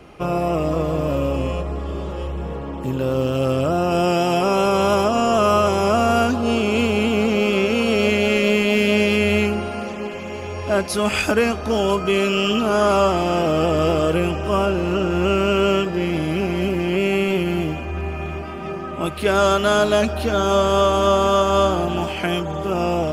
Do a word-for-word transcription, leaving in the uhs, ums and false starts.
إلهي أتحرق بالنار قلبي وكان لك محبا